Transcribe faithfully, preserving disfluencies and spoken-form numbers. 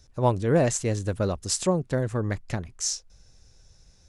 Among the rest, he has developed a strong turn for mechanics.